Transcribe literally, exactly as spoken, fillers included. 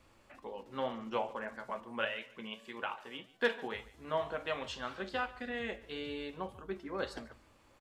ecco, non gioco neanche a Quantum Break, quindi figuratevi. Per cui non perdiamoci in altre chiacchiere e il nostro obiettivo è sempre